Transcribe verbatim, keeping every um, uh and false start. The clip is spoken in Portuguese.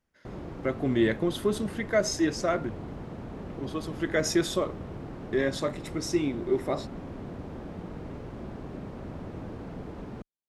Pra comer. É como se fosse um fricassê, sabe? Como se fosse um fricassê só. É, só que, tipo assim, eu faço